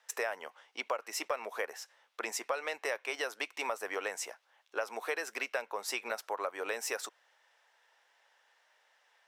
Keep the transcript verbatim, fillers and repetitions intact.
este año y participan mujeres, principalmente aquellas víctimas de violencia. Las mujeres gritan consignas por la violencia.